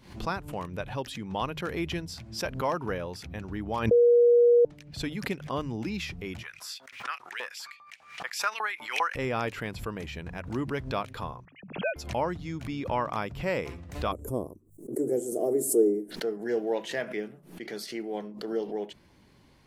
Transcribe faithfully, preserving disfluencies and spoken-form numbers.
platform that helps you monitor agents, set guardrails, and rewind so you can unleash agents, not risk. Accelerate your A I transformation at Rubrik dot com. That's R U B R I K dot com. Gukesh is obviously the real world champion because he won the real world